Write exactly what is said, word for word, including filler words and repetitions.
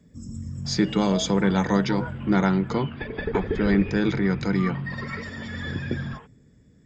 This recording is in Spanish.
Situado sobre el arroyo Naranco, afluente del río Torío.